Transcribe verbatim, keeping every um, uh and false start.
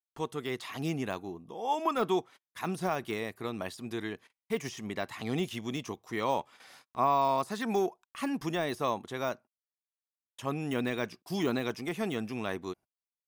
포토계의 장인이라고 너무나도 감사하게 그런 말씀들을 해주십니다. 당연히 기분이 좋고요. 어, 사실 뭐 한 분야에서 제가 전 연예가 구 연예가 중에 현 연중 라이브